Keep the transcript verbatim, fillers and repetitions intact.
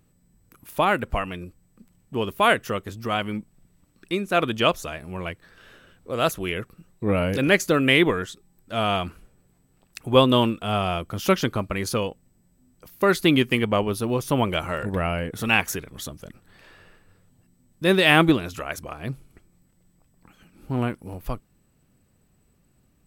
fire department, well, the fire truck is driving inside of the job site. And we're like, well, that's weird. Right. The next door neighbors, uh, well-known uh, construction company. So first thing you think about was, well, someone got hurt. Right. It's an accident or something. Then the ambulance drives by. We're like, well, fuck.